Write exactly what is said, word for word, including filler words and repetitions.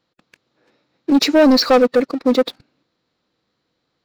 Ничего, у нас хавать только будет.